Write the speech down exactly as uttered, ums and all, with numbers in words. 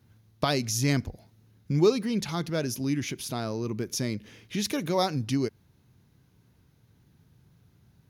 by example. And Willie Green talked about his leadership style a little bit, saying, you just got to go out and do it.